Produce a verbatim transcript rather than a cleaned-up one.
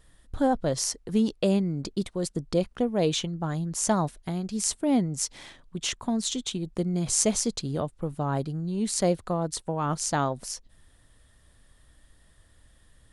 purpose, the end. It was the declaration by himself and his friends, which constitute the necessity of providing new safeguards for ourselves.